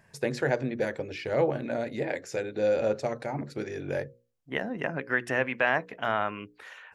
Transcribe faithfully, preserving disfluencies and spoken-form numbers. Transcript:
Thanks for having me back on the show, and uh, yeah, excited to uh, talk comics with you today. Yeah, yeah, great to have you back. Um,